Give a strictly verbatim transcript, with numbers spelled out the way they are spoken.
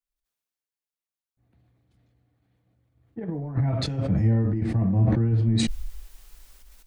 You ever wonder how tough an A R B front bumper is when these